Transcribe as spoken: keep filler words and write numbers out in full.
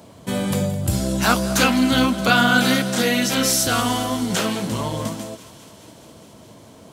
How come nobody plays the song no more?